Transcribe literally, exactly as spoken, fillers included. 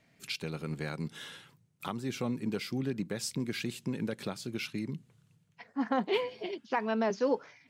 Schriftstellerin werden. Haben Sie schon in der Schule die besten Geschichten in der Klasse geschrieben? Sagen wir mal so,